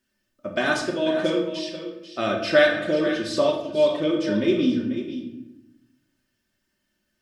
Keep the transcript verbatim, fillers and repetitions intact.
a basketball coach, a track coach, a softball coach, or maybe, maybe